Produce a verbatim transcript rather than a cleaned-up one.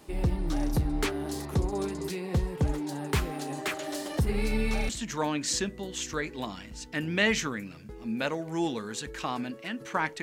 To drawing simple straight lines and measuring them, a metal ruler is a common and practical